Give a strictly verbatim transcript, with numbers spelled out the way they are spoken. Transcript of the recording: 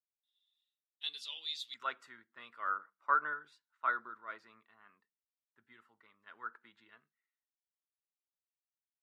And as always, we'd like to thank our partners, Firebird Rising and the beautiful game network, B G N.